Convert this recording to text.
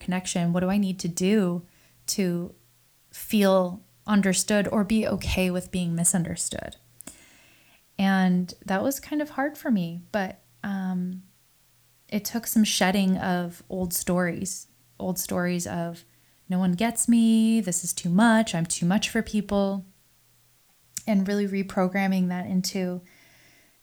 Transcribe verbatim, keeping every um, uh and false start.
connection? What do I need to do to feel understood or be okay with being misunderstood? And that was kind of hard for me, but um, it took some shedding of old stories, old stories of no one gets me, this is too much, I'm too much for people, and really reprogramming that into